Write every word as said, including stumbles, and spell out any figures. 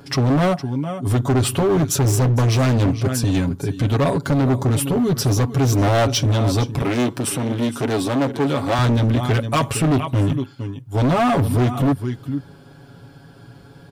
що вона використовується за бажанням пацієнта. Епідуралка не використовується за призначенням, за приписом лікаря, за наполяганням лікаря. Абсолютно ні. Вона виклю...